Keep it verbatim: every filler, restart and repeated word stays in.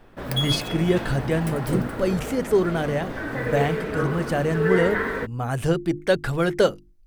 निष्क्रिय खात्यांमधून पैसे चोरणाऱ्या बँक कर्मचाऱ्यांमुळं माझं पित्त खवळतं.